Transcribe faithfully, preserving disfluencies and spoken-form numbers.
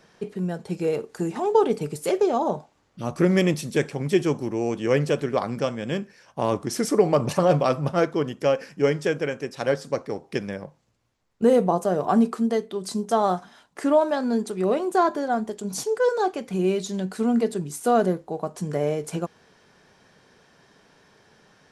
입으면 되게 그 형벌이 되게 세대요. 아, 그러면은 진짜 경제적으로 여행자들도 안 가면은 아, 그 스스로만 망할, 망- 망할 거니까 여행자들한테 잘할 수밖에 없겠네요. 네, 맞아요. 아니, 근데 또 진짜 그러면은 좀 여행자들한테 좀 친근하게 대해주는 그런 게 좀 있어야 될 것 같은데, 제가